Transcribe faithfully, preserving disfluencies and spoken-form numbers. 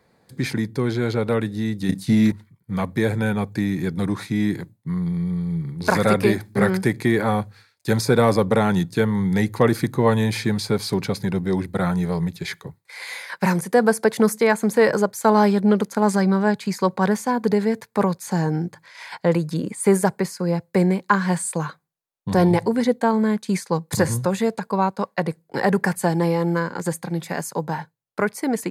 Spíš líto, že řada lidí, dětí naběhne na ty jednoduché mm, zrady, praktiky, praktiky mm. a těm se dá zabránit. Těm nejkvalifikovanějším se v současné době už brání velmi těžko. V rámci té bezpečnosti já jsem si zapsala jedno docela zajímavé číslo. padesát devět procent lidí si zapisuje piny a hesla. To je neuvěřitelné číslo, přestože je takováto edukace nejen ze strany ČSOB. Proč si myslíte,